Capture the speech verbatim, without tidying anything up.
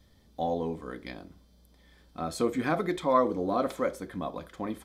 all over again. Uh, so if you have a guitar with a lot of frets that come up, like twenty-four,